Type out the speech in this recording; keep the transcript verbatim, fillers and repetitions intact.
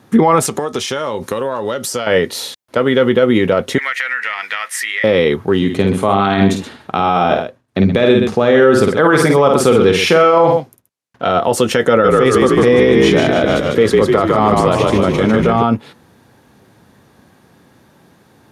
If you want to support the show, go to our website, w w w dot too much energon dot c a, where you can find uh, embedded players of every single episode of this show. Uh, also, check out our, our Facebook, Facebook page at, at facebook dot com slash too much energon.